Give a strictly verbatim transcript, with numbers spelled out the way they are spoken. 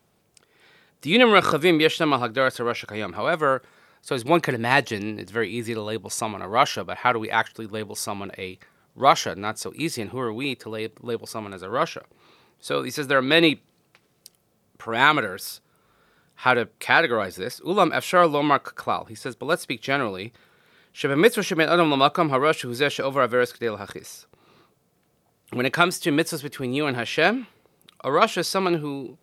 However, so as one could imagine, it's very easy to label someone a Rasha, but how do we actually label someone a Rasha? Not so easy, and who are we to lab- label someone as a Rasha? So he says there are many parameters how to categorize this. Ulam efshar lomar klal. He says, but let's speak generally. When it comes to mitzvahs between you and Hashem, a Rasha is someone who